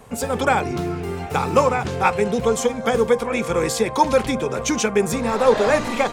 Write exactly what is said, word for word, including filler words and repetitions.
naturali. Da allora ha venduto il suo impero petrolifero e si è convertito da ciuccia benzina ad auto elettrica